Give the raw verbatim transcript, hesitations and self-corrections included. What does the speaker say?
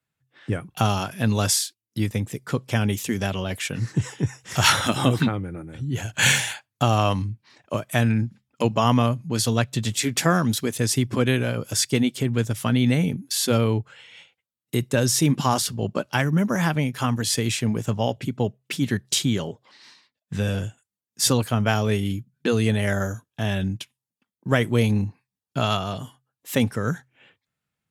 Yeah. Uh, unless you think that Cook County threw that election. um, no comment on that. Yeah. Um, and Obama was elected to two terms with, as he put it, a, a skinny kid with a funny name. So it does seem possible. But I remember having a conversation with, of all people, Peter Thiel, the Silicon Valley billionaire and right-wing uh, thinker,